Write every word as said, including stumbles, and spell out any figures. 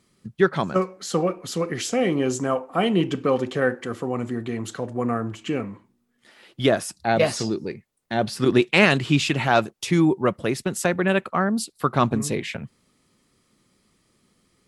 Your comment. So, so what? So what you're saying is now I need to build a character for one of your games called One Armed Jim. Yes, absolutely, yes. absolutely, and he should have two replacement cybernetic arms for compensation.